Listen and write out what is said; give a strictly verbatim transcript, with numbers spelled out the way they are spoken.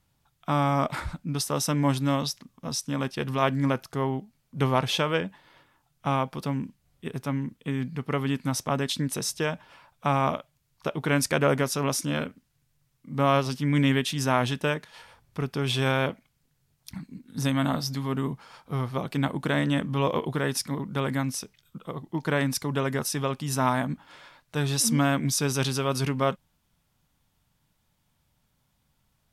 a dostal jsem možnost vlastně letět vládní letkou do Varšavy a potom je tam i doprovodit na zpáteční cestě a ta ukrajinská delegace vlastně byla zatím můj největší zážitek, protože zejména z důvodu války na Ukrajině bylo o ukrajinskou delegaci, o ukrajinskou delegaci velký zájem, takže jsme museli zařizovat zhruba